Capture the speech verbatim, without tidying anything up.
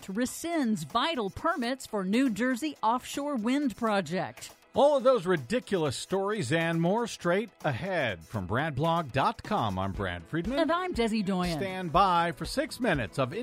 rescinds vital permits for New Jersey offshore wind project. All of those ridiculous stories and more straight ahead. From Brad Blog dot com, I'm Brad Friedman. And I'm Desi Doyen. Stand by for six minutes of